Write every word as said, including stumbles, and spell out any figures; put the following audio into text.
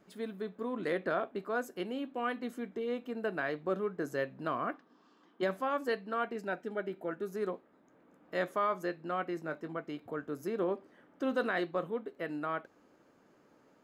which will be proved later, because any point if you take in the neighborhood z naught, f of z naught is nothing but equal to zero. F of z naught is nothing but equal to zero through the neighborhood n naught.